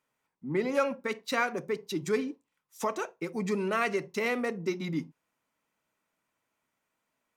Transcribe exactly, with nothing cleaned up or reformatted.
Million peccaɗo pecce joyi fota e ujunnaje temedde ɗiɗi.